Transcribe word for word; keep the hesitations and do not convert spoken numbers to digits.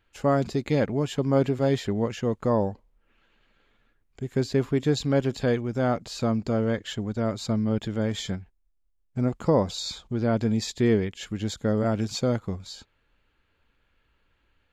trying to get? What's your motivation? What's your goal? Because if we just meditate without some direction, without some motivation, and of course, without any steerage, we just go around in circles.